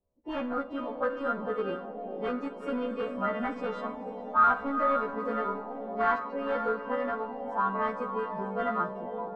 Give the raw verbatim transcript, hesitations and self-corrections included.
എണ്ണൂറ്റി മുപ്പത്തി ഒൻപതിലെ രഞ്ജിത് സിംഗിന്റെ മരണശേഷം ആഭ്യന്തര വിഭജനവും രാഷ്ട്രീയ ദുർഭരണവും സാമ്രാജ്യത്തെ ദുർബലമാക്കി.